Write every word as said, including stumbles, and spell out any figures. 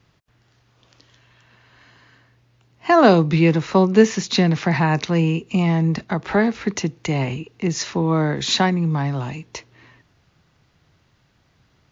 Hello, beautiful. This is Jennifer Hadley, and our prayer for today is for shining my light.